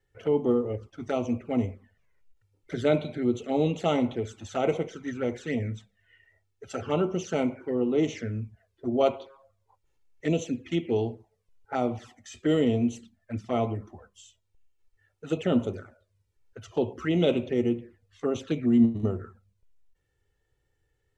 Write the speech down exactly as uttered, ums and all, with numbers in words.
October of two thousand twenty, presented to its own scientists the side effects of these vaccines, it's a one hundred percent correlation to what innocent people have experienced and filed reports. There's a term for that. It's called premeditated first-degree murder.